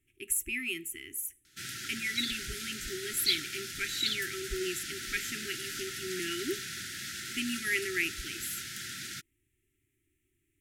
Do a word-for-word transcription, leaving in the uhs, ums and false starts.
experiences. And you're going to be willing to listen and question your own beliefs and question what you think you know, then you are in the right place.